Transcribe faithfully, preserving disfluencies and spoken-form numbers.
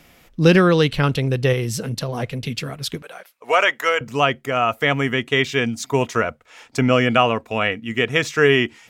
literally counting the days until I can teach her how to scuba dive. What a good, like, uh, family vacation school trip to Million Dollar Point. You get history,